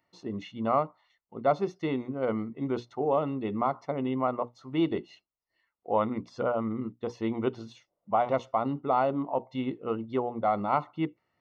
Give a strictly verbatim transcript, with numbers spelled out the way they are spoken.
in China. Und das ist den ähm, Investoren, den Marktteilnehmern noch zu wenig. Und ähm, deswegen wird es weiter spannend bleiben, ob die Regierung da nachgibt.